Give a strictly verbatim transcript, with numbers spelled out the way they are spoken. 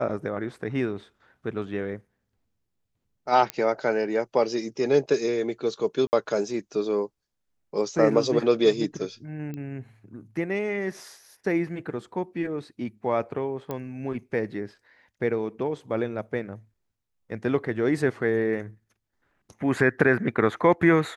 de varios tejidos, pues los llevé. Ah, qué bacanería, parce. ¿Y tienen te- eh, microscopios bacancitos o, o están Pues más los, o mic- menos los micro- viejitos? mm, tiene seis microscopios y cuatro son muy pelles, pero dos valen la pena. Entonces lo que yo hice fue, puse tres microscopios